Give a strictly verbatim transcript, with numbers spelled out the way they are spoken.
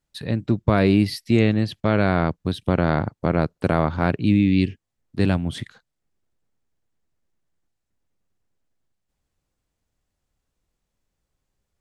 en tu país tienes para, pues, para, para trabajar y vivir de la música?